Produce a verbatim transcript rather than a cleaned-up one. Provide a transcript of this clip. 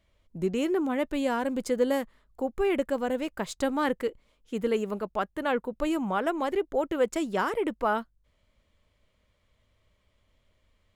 திடீர்னு மழை பெய்ய ஆரம்பிச்சதுல குப்பை எடுக்க வரவே கஷ்டமா இருக்கு. இதுல இவங்க பத்து நாள் குப்பைய மலை மாதிரி போட்டு வச்சா யார் எடுப்பா?